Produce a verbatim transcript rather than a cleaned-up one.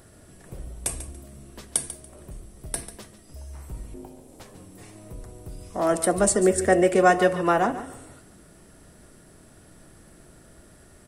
और चम्मच से मिक्स करने के बाद जब हमारा